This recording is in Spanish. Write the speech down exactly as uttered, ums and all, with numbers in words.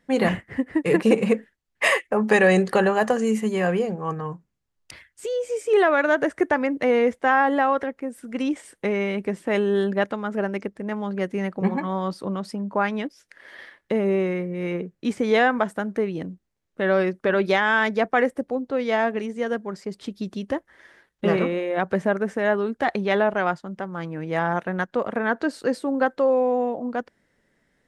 Mira, eh, que- pero en- con los gatos sí se lleva bien, ¿o no? Sí, sí, sí, la verdad es que también eh, está la otra que es gris, eh, que es el gato más grande que tenemos, ya tiene como Ujú. unos, unos cinco años, eh, y se llevan bastante bien. Pero, eh, pero ya, ya para este punto, ya Gris ya de por sí es chiquitita, Claro. eh, a pesar de ser adulta, y ya la rebasó en tamaño. Ya Renato, Renato es, es un gato, un gato.